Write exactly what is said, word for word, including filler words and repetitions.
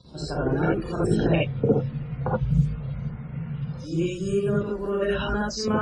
そしたらなんとかですね、ギリギリのところで放ちます。